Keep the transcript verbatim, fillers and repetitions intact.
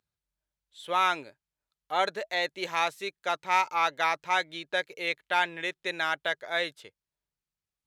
स्वांग, अर्ध ऐतिहासिक कथा आ गाथा गीतक एकटा नृत्य नाटक अछि।